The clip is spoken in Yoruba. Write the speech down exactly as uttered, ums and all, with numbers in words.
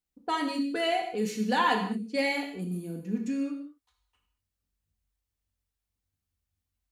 Òtítọ́ ni pé Èṣùlàálù jẹ́ ènìyàn dúdú.